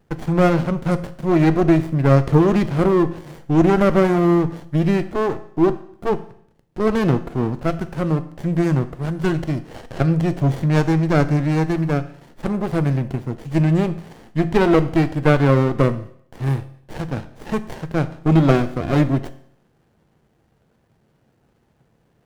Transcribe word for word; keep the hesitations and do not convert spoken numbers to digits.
주말 삼 파트 예보되어 있습니다. 겨울이 바로 오려나 봐요. 미리 또 옷 꼭 꺼내놓고 따뜻한 옷 준비해 놓고 한절기 감기 조심해야 됩니다. 대비해야 됩니다. 삼구삼일 님께서 주진우님 육 개월 넘게 기다려오던 네, 차가 새 차가 오늘 나왔어. 아이고